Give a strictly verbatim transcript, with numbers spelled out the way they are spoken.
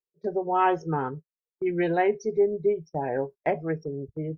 To the wise man, he related in detail everything he had